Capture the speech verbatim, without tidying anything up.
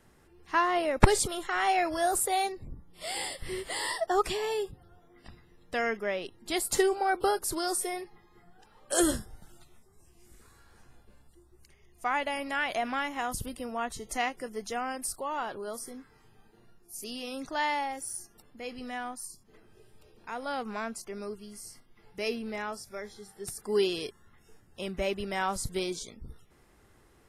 Higher. Push me higher, Wilson. Okay. Third grade. Just two more books, Wilson. Ugh. Friday night at my house, we can watch Attack of the Giant Squad, Wilson. See you in class, Baby Mouse. I love monster movies. Baby Mouse versus the Squid in Baby Mouse Vision.